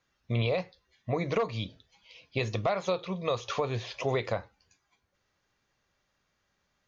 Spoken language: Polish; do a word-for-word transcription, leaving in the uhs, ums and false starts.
Mnie, mój drogi, jest bardzo trudno stworzyć z człowieka.